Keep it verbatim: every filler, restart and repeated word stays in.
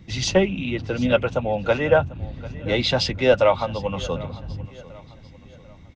dieciséis y él termina el préstamo con Calera y ahí ya se queda trabajando con nosotros.